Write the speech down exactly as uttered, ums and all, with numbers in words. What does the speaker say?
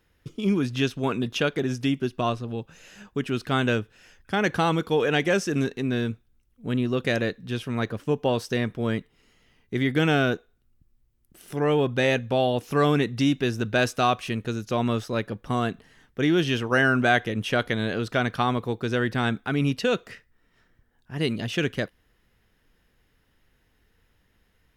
he was just wanting to chuck it as deep as possible, which was kind of kind of comical. And I guess in the in the when you look at it just from like a football standpoint, if you're gonna throw a bad ball, throwing it deep is the best option because it's almost like a punt. But he was just rearing back and chucking it. It was kind of comical because every time, I mean, he took. I didn't. I should have kept.